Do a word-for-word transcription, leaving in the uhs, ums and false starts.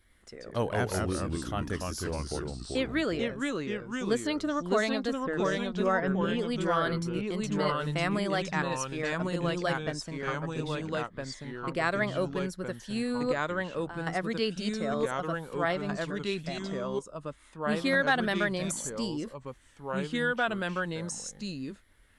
too. Oh, absolutely. Oh, absolutely. The context, context is so important. important. It really is. It really is. It really Listening is. to the recording Listening of this recording, you are immediately drawn into the intimate, family-like atmosphere of the New Life Benson conversation. The gathering opens with a few everyday details of a thriving everyday details of a thriving. We hear about a member named Steve. We hear about a member named Steve.